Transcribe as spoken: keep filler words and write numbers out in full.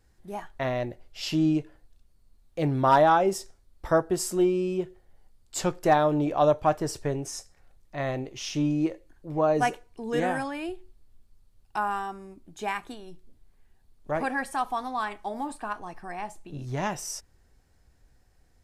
Yeah. And she, in my eyes, purposely took down the other participants, and she was... Like, literally, yeah. um, Jackie right. put herself on the line, almost got, like, her ass beat. Yes.